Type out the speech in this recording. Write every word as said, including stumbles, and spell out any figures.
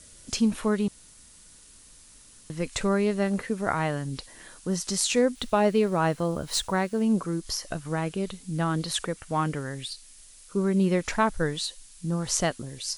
eighteen forty, the Victoria Vancouver Island was disturbed by the arrival of straggling groups of ragged, nondescript wanderers, who were neither trappers nor settlers.